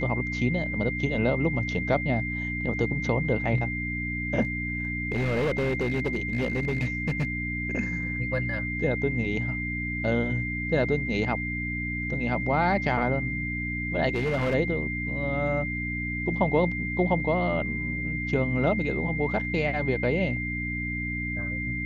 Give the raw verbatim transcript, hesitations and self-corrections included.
tôi học lớp chín ấy, mà lớp chín là lớp lúc mà chuyển cấp nha, nhưng mà tôi cũng trốn được hay lắm. Nhưng mà đấy là tôi tự nhiên tôi bị nghiện Liên Minh. Liên Minh hả? Tức là tôi nghỉ ờ tức là tôi nghỉ học, tôi nghỉ học quá trời luôn. Với lại kiểu như là hồi đấy tôi ờ, cũng không có cũng không có trường lớp, kiểu cũng không có khắt khe việc ấy, ấy. À,